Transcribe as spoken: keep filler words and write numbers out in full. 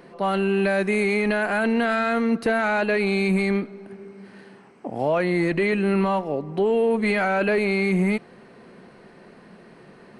الذين أنعمت عليهم غير المغضوب عليهم